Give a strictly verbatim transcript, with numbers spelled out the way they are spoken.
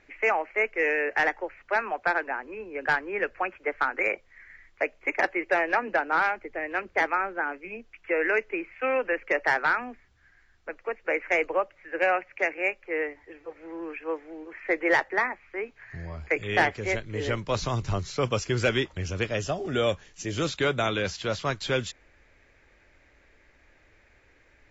Les faits ont fait que à la Cour suprême, mon père a gagné. Il a gagné le point qu'il défendait. Fait que, tu sais, quand t'es un homme d'honneur, t'es un homme qui avance dans la vie, puis que là, t'es sûr de ce que t'avances, ben pourquoi tu baisserais les bras puis tu dirais, ah, oh, c'est correct, euh, je vais vous, je vais vous céder la place, tu sais. Ouais. Fait que ça que fait, mais euh... j'aime pas ça entendre ça parce que vous avez, mais vous avez raison, là. C'est juste que dans la situation actuelle